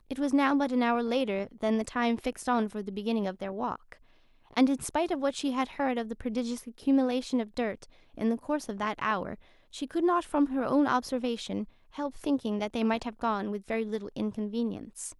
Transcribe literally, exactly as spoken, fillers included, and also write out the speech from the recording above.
It was now but an hour later than the time fixed on for the beginning of their walk, and in spite of what she had heard of the prodigious accumulation of dirt in the course of that hour, she could not from her own observation help thinking that they might have gone with very little inconvenience.